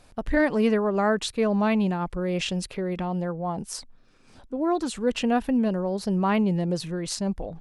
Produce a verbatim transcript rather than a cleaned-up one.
Apparently, there were large-scale mining operations carried on there once. The world is rich enough in minerals, and mining them is very simple.